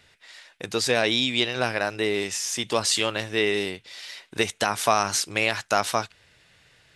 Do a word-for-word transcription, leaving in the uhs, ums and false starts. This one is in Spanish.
Entonces ahí vienen las grandes situaciones de, de estafas, mega estafas